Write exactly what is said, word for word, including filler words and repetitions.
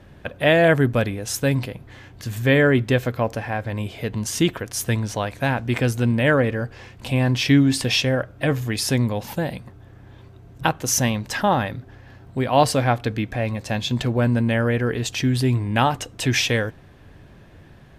that everybody is thinking. It's very difficult to have any hidden secrets, things like that, because the narrator can choose to share every single thing. At the same time, we also have to be paying attention to when the narrator is choosing not to share.